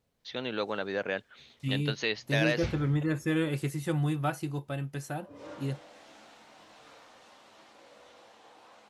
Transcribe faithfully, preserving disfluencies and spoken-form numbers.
y luego en la vida real. Sí, Entonces, te técnicas agradezco. te permite hacer ejercicios muy básicos para empezar y después